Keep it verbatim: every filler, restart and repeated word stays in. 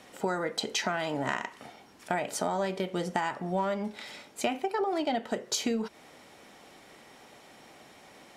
forward to trying that. All right, so all I did was that one. See, I think I'm only going to put two.